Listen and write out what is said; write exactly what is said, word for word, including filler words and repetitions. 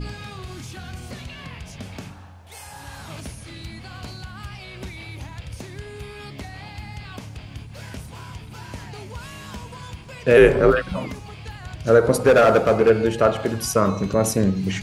É, ela, ela é considerada a padroeira do estado do Espírito Santo. Então, assim, os